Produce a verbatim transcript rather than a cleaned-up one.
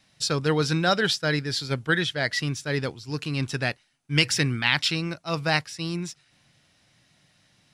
So there was another study. This was a British vaccine study that was looking into that mix and matching of vaccines.